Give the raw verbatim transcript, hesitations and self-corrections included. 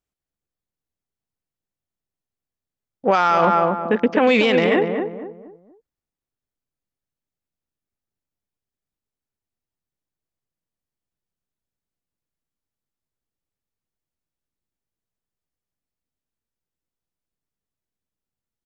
Wow, se escucha muy bien, ¿eh?